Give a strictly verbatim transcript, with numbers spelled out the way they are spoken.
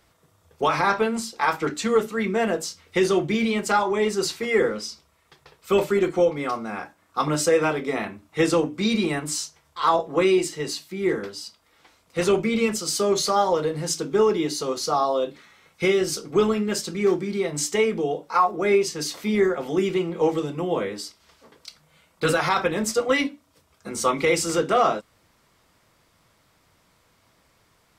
What happens? After two or three minutes, his obedience outweighs his fears. Feel free to quote me on that. I'm going to say that again. His obedience outweighs his fears. His obedience is so solid and his stability is so solid, his willingness to be obedient and stable outweighs his fear of leaving over the noise. Does it happen instantly? In some cases it does.